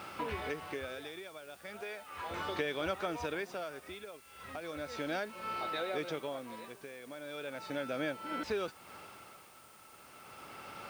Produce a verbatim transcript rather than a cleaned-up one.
Es que alegría para la gente, que conozcan cervezas de estilo, algo nacional, hecho con este, mano de obra nacional también. Hace dos